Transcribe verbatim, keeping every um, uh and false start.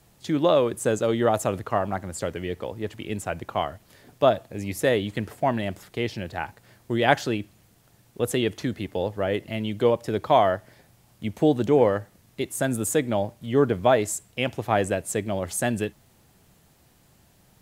too low, it says, oh, you're outside of the car, I'm not going to start the vehicle. You have to be inside the car. But, as you say, you can perform an amplification attack, where you actually, let's say you have two people, right, and you go up to the car, you pull the door, it sends the signal, your device amplifies that signal or sends it